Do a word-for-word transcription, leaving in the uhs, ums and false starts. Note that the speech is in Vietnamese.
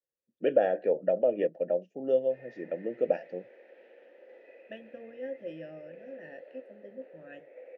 Bên bà, kiểu, đóng bảo hiểm có đóng full lương không hay chỉ đóng lương cơ bản thôi? Bên tôi á thì, ờ, nó là cái công ty nước ngoài.